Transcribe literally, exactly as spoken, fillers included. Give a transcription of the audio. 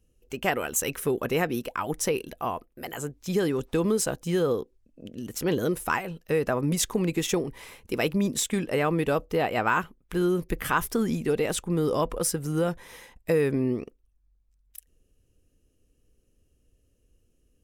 det kan du altså ikke få, og det har vi ikke aftalt. Og, men altså, de havde jo dummet sig, de havde simpelthen lavet en fejl. Øh, der var miskommunikation. Det var ikke min skyld, at jeg var mødt op der. Jeg var blevet bekræftet i, det var der, jeg skulle møde op, og så videre. Øhm,